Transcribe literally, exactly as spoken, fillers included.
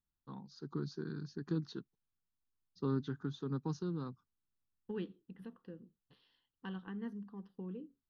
Non, c'est quoi, c'est c'est quel type? Ça veut dire que ce n'est pas sévère. Oui, exactement. Alors, un asthme contrôlé.